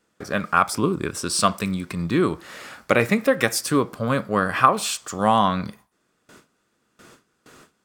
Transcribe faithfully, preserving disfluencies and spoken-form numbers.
And absolutely, this is something you can do. But I think there gets to a point where how strong